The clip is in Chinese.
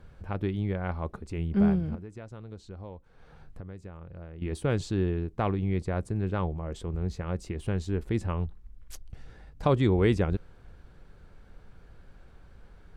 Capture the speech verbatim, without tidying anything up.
他对音乐爱好可见一斑、嗯、再加上那个时候坦白讲、呃、也算是大陆音乐家真的让我们耳熟能详，而且算是非常套句我也讲